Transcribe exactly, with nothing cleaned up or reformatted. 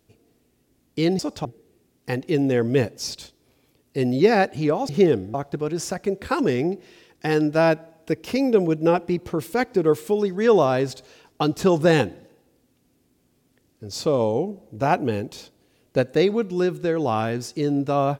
in Sodom and in their midst. And yet, he also him talked about his second coming and that the kingdom would not be perfected or fully realized until then. And so, that meant that they would live their lives in the